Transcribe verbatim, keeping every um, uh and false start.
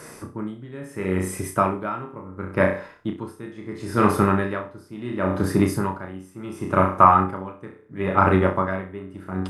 Proponibile se si sta a Lugano, proprio perché i posteggi che ci sono sono negli autosili, gli autosili sono carissimi, si tratta anche a volte, arrivi a pagare venti franchi